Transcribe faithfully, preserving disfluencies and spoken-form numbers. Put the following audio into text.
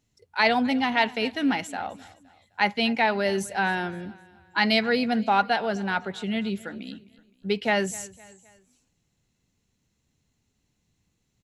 I don't think I had faith in myself. I think I was, um, I never even thought that was an opportunity for me because